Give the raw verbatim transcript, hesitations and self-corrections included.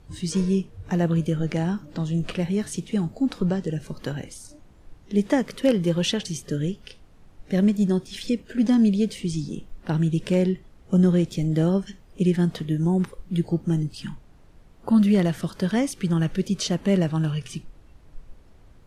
fusillés à l'abri des regards dans une clairière située en contrebas de la forteresse. L'état actuel des recherches historiques permet d'identifier plus d'un millier de fusillés, parmi lesquels Honoré Etienne d'Orve et les vingt-deux membres du groupe Manoukian. Conduits à la forteresse, puis dans la petite chapelle avant leur exécution,